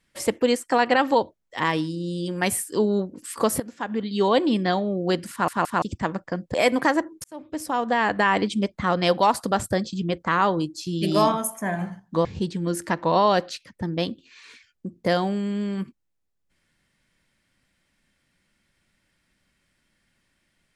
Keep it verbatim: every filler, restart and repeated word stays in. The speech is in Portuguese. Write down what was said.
ser por isso que ela gravou. Aí, mas o, ficou sendo o Fábio Lione, não o Edu Fala Fala, Fala que tava cantando. É, no caso, é o pessoal da, da área de metal, né? Eu gosto bastante de metal e de... Você gosta? Gosto de música gótica também. Então,